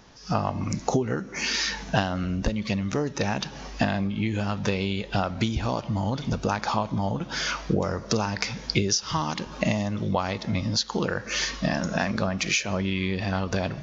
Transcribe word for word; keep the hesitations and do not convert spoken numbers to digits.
um, cooler, and then you can invert that, and you have the uh, B hot mode, the black hot mode, where black is hot and white means cooler. And I'm going to show you how that